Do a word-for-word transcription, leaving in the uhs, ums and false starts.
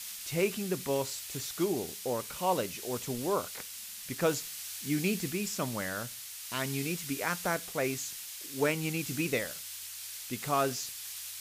taking the bus to school or college or to work, because you need to be somewhere and you need to be at that place when you need to be there, because